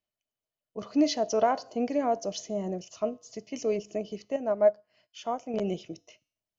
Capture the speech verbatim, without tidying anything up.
Өрхний шазуураар Тэнгэрийн Оз урсгийн ань үлдсэн нь сэтгэл үеэлсэн хэвтээ намайг шоолон ин их мэт.